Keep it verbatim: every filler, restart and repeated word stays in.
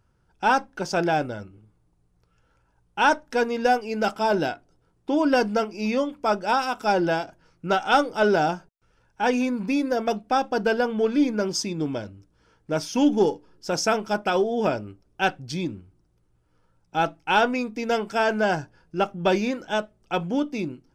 at kasalanan. At kanilang inakala tulad ng iyong pag-aakala na ang ala ay hindi na magpapadalang muli ng sinuman na sugo sa sangkatauhan at jin. At aming tinangka na lakbayin at abutin